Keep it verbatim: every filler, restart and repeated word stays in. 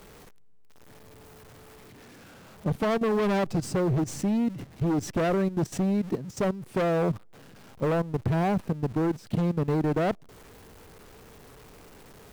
A farmer went out to sow his seed. He was scattering the seed, and some fell along the path, and the birds came and ate it up.